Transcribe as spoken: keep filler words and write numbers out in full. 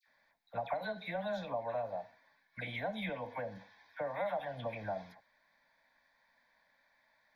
La part del quirón és elaborada, brillant i eloqüent, però rarament dominant.